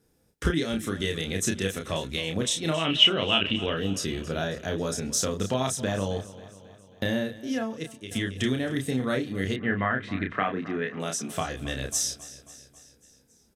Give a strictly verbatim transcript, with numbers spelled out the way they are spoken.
pretty unforgiving. It's a difficult game, which, you know, I'm sure a lot of people are into, but I, I wasn't. So the boss battle, uh, you know, if, if you're doing everything right and you're hitting your marks, you could probably do it in less than five minutes.